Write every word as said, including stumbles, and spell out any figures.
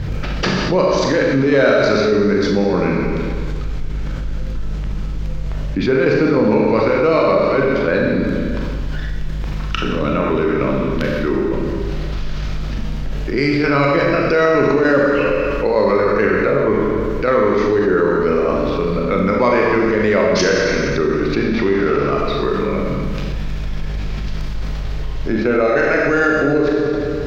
What's getting the out to do this morning? He said, it's the done up. I said, oh, I've had ten. I said, no, I'm not living on the next door. He said, I'm getting a terrible queer. Oh, well, it was terrible, terrible swear with us. And, and nobody took any objection to it. It's in sweeter than that swear. He said, I'll get a queer post.